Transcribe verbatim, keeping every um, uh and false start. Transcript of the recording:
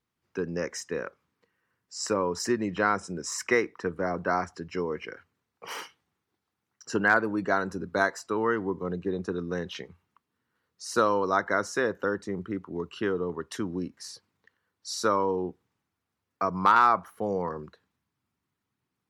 the next step. So Sidney Johnson escaped to Valdosta, Georgia. So now that we got into the backstory, we're going to get into the lynching. So like I said, thirteen people were killed over two weeks. So a mob formed